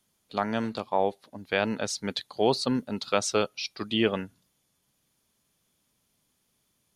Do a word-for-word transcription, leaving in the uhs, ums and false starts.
langem darauf und werden es mit großem Interesse studieren.